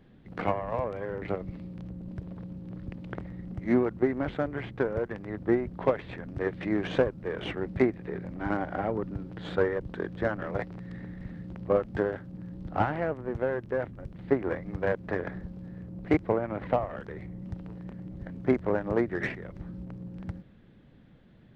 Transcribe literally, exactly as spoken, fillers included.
Carl, there's a... You would be misunderstood and you'd be questioned if you said this, repeated it. And I, I wouldn't say it uh, generally. But uh, I have the very definite feeling that uh, people in authority and people in leadership